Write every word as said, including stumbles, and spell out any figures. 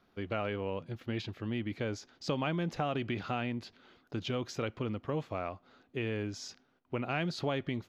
valuable information for me, because so my mentality behind the jokes that I put in the profile is when I'm swiping